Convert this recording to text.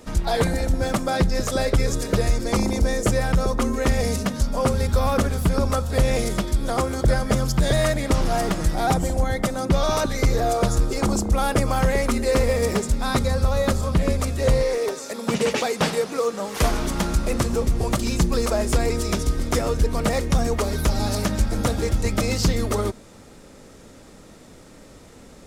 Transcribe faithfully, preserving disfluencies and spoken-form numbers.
I remember just like yesterday, many men say I know good rain. Only God will feel my pain. Now look at me, I'm standing on high. I've been working on godly hours. He was planning my rainy days. I get lawyers for many days. And with the pipe, they blow no fire. And the monkeys play by sizes. Girls, they connect my Wi-Fi. And then they take this shit work.